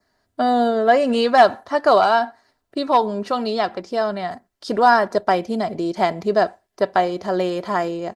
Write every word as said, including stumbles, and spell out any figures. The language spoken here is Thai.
เออแล้วอย่างนี้แบบถ้าเกิดว่าพี่พงษ์ช่วงนี้อยากไปเที่ยวเนี่ยคิดว่าจะไปที่ไหนดีแทนที่แบบจะไปทะเลไทยอ่ะ